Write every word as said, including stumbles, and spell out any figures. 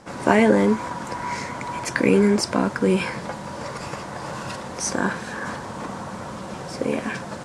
violin. It's green and sparkly stuff. So yeah.